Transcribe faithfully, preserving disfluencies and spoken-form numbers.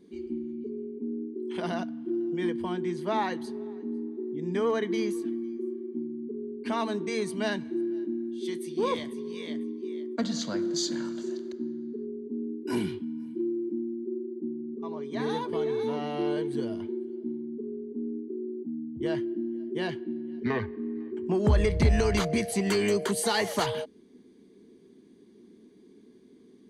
Merely upon these vibes, you know what it is. Common days, man. Shit's yeah, yeah, yeah. I just like the sound of it. I'm a yeah, upon these vibes, uh. yeah, yeah, yeah. Mo wọlé dé lórí beat lyrical cipher.